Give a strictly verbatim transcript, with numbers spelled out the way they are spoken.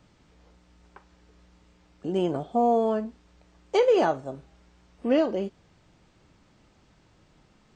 Lena Horne, any of them, really.